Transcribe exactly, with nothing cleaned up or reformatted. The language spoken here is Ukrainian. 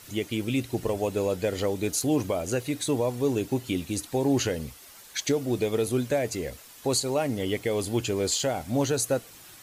який влітку проводила Держаудитслужба, зафіксував велику кількість порушень. Що буде в результаті? Посилання, яке озвучили США, може стати